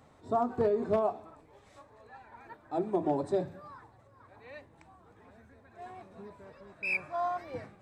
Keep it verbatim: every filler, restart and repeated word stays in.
上第一课，俺们毛菜。